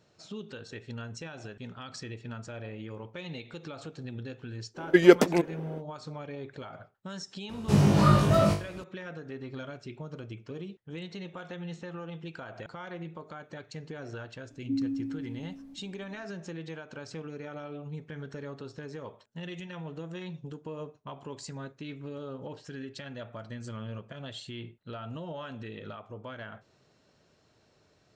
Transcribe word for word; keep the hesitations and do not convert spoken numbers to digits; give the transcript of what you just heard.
sută se finanțează din axe de finanțare europene, cât la sută din bugetul de stat, nu mai scădem o asumare clară. În schimb, o întreagă pleiadă de declarații contradictorii venite din partea ministerilor implicate, care, din păcate, accentuează această incertitudine și îngreunează înțelegerea traseului real al implementării autostrăzii opt. În regiunea Moldovei, după aproximativ optsprezece ani de apartenență la Uniunea Europeană și la nouă ani de la aprobarea